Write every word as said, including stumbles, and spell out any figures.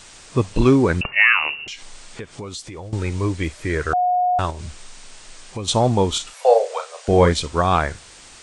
The Blue and It was the only movie theater in town. Was almost full when the boys arrived.